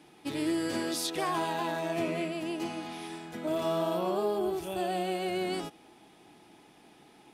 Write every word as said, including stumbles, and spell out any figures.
Sky.